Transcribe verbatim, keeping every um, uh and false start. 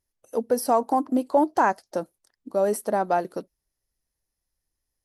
o pessoal con- me contacta, igual esse trabalho que eu